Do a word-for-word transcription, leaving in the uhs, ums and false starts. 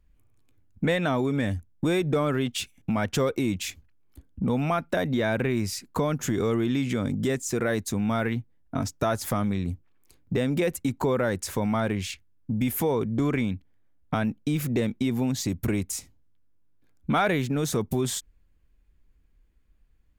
Men and women wey don reach mature age, no matter their race, country or religion, get right to marry and start family. Dem get equal rights for marriage, before, during, and if dem even separate. Marriage no suppose